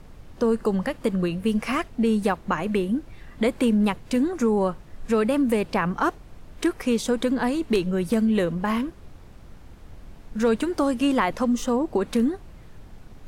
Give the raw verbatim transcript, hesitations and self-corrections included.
Tôi cùng các tình nguyện viên khác đi dọc bãi biển để tìm nhặt trứng rùa, rồi đem về trạm ấp trước khi số trứng ấy bị người dân lượm bán. Rồi chúng tôi ghi lại thông số của trứng.